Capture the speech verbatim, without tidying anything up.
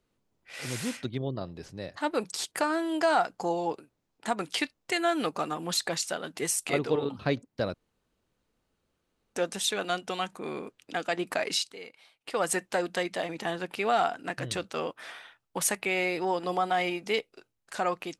でもずっと疑問なんですね。多分気管が、こう、多分キュッてなんのかな、もしかしたらですアルコールけど、入ったら、で私はなんとなく、なんか理解して、今日は絶対歌いたいみたいな時は、なんうん。かちょっと、お酒を飲まないで、カラオケ行っ